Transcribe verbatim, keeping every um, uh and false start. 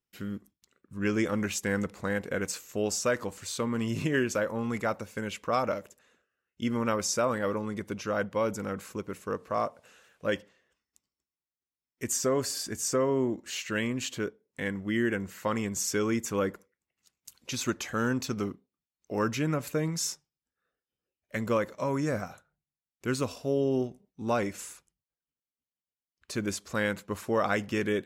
to really understand the plant at its full cycle. For so many years, I only got the finished product. Even when I was selling, I would only get the dried buds and I would flip it for a prop. Like, it's so, it's so strange to, and weird and funny and silly to like just return to the origin of things and go like, oh yeah, there's a whole life to this plant before I get it